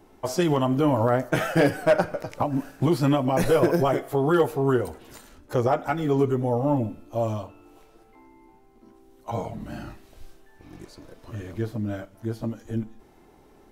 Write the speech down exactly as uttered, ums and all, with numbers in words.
I see what I'm doing, right? I'm loosening up my belt, like for real, for real. Cause I, I need a little bit more room. Uh, oh man. Get some of that pineapple. Yeah, get some of that. Get some in.